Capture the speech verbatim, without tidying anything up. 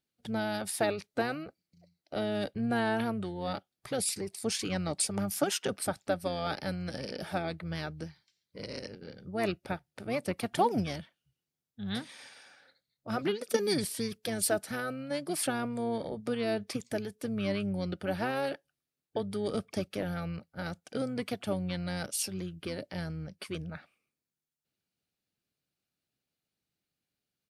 öppna fälten eh, när han då plötsligt får se något som han först uppfattar var en eh, hög med eh, wellpapp, vad heter det, kartonger. Mm. Och han blir lite nyfiken så att han går fram och, och börjar titta lite mer ingående på det här. Och då upptäcker han att under kartongerna så ligger en kvinna.